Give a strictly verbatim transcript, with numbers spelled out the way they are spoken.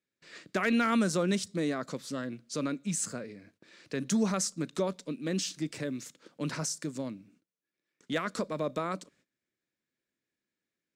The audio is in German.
Dein Name soll nicht mehr Jakob sein, sondern Israel. Denn du hast mit Gott und Menschen gekämpft und hast gewonnen. Jakob aber bat